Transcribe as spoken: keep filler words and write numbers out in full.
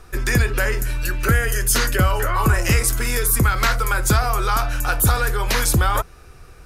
At the end of the day, you play and you took out. On the X P, you see my mouth and my jaw lock. I talk like a mush mouth.